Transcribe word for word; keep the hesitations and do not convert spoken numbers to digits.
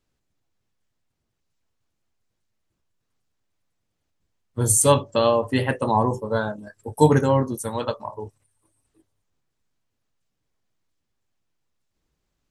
بالظبط، اه في حته معروفه بقى هناك، والكوبري ده برضه زي ما بقول لك معروف.